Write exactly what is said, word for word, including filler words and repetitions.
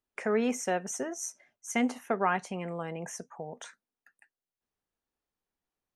Career Services, Centre for Writing and Learning Support.